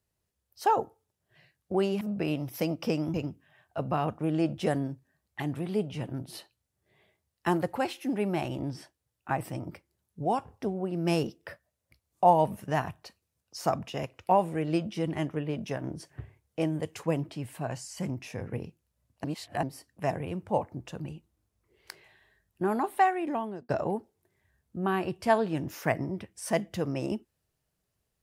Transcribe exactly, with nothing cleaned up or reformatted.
So, we have been thinking about religion and religions. And the question remains, I think, what do we make of that subject, of religion and religions in the twenty-first century? That's very important to me. Now, not very long ago, my Italian friend said to me,